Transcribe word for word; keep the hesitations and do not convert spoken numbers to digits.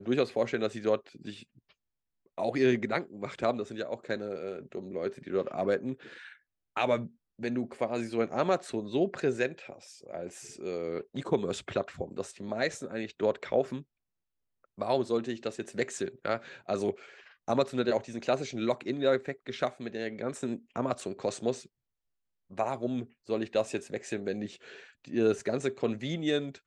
durchaus vorstellen, dass sie dort sich auch ihre Gedanken gemacht haben. Das sind ja auch keine äh, dummen Leute, die dort arbeiten. Aber wenn du quasi so ein Amazon so präsent hast als äh, E-Commerce-Plattform, dass die meisten eigentlich dort kaufen, warum sollte ich das jetzt wechseln? Ja? Also Amazon hat ja auch diesen klassischen Login-Effekt geschaffen mit dem ganzen Amazon-Kosmos. Warum soll ich das jetzt wechseln, wenn ich das ganze convenient